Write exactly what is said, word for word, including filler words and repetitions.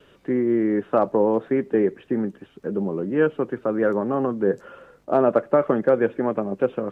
ότι θα προωθείται η επιστήμη της εντομολογίας, ότι θα διαργωνώνονται ανατακτά χρονικά διαστήματα, ανά τέσσερα